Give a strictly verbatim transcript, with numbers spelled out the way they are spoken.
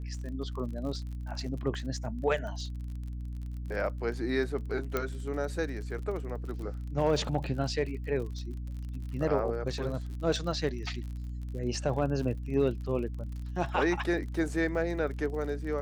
que estén los colombianos haciendo producciones tan buenas. Ya, pues, y eso, entonces es una serie, ¿cierto? ¿O es una película? No, es como que una serie, creo, sí. Pinero, ah, puede pues. ser una, no, es una serie, sí. Y ahí está Juanes metido del todo, le cuento. Oye, ¿quién, ¿quién se iba a imaginar que Juanes iba a